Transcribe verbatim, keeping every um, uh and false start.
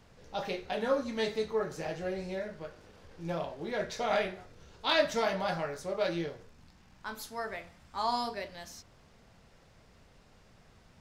Okay, I know you may think we're exaggerating here, but no, we are trying. I'm trying my hardest. What about you? I'm swerving. Oh, goodness.